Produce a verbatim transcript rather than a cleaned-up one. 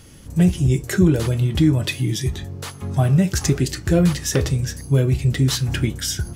making it cooler when you do want to use it. My next tip is to go into settings where we can do some tweaks.